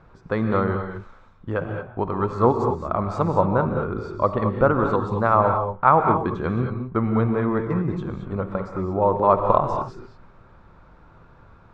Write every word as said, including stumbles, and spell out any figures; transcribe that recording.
They know, yeah, well, the results of that. I mean, some of our members are getting better results now out of the gym than when they were in the gym, you know, thanks to the wildlife classes.